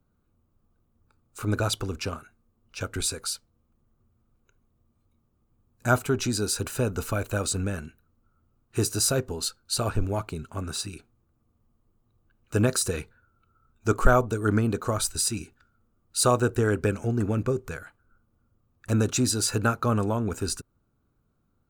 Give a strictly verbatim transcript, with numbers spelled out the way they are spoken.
From the Gospel of John, chapter six. After Jesus had fed the five thousand men, his disciples saw him walking on the sea. The next day, the crowd that remained across the sea saw that there had been only one boat there, and that Jesus had not gone along with his disciples.